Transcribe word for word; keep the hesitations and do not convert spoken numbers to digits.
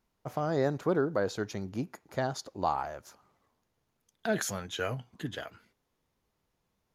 Spotify and Twitter by searching Geekcast Live. Excellent, Joe. Good job.